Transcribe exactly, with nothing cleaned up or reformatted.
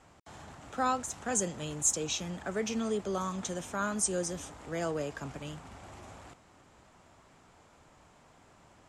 Prague's present main station originally belonged to the Franz Josef Railway Company.